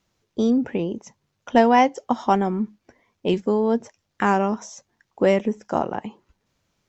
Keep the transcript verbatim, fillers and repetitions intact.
Un pryd, clywed ohonom ei fod aros gwrdd golau.